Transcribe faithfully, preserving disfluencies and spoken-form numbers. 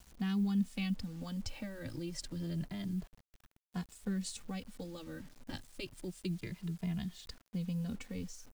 Now one phantom, one terror at least was at an end. That first rightful lover, that fateful figure had vanished, leaving no trace.